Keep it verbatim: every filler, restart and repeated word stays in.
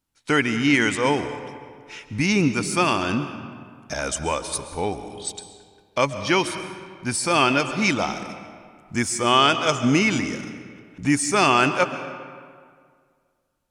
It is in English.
thirty years old, being the son, as was supposed, of Joseph, the son of Heli, the son of Meliah, the son of